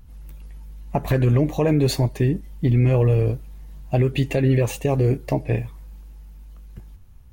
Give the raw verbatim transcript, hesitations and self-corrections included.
Après de longs problèmes de santé, il meurt le à l'hôpital universitaire de Tampere.